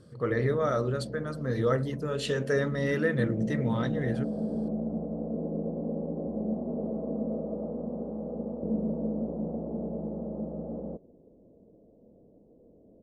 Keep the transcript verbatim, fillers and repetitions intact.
El colegio a duras penas me dio allí todo H T M L en el último año y eso.